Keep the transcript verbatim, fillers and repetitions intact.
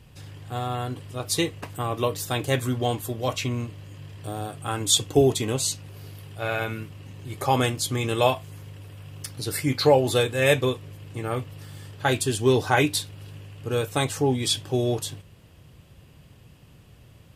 And that's it. I'd like to thank everyone for watching uh, and supporting us. Um, your comments mean a lot. There's a few trolls out there, but you know, haters will hate. But uh, thanks for all your support.